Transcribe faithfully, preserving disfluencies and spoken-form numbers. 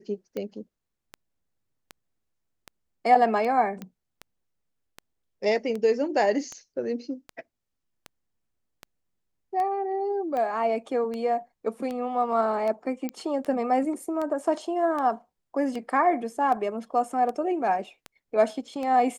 aqui que tem aqui. Ela é maior? É, tem dois andares. Caramba! Ai, aqui eu ia. Eu fui em uma, uma época que tinha também, mas em cima da, só tinha coisa de cardio, sabe? A musculação era toda embaixo. Eu acho que tinha